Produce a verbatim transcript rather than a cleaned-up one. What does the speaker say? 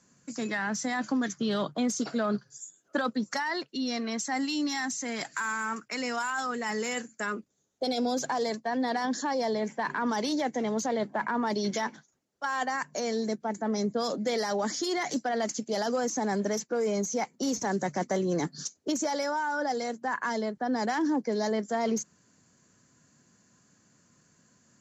que ya se ha convertido en ciclón tropical y en esa línea se ha elevado la alerta. Tenemos alerta naranja y alerta amarilla. Tenemos alerta amarilla para el departamento de La Guajira y para el archipiélago de San Andrés, Providencia y Santa Catalina. Y se ha elevado la alerta a alerta naranja, que es la alerta de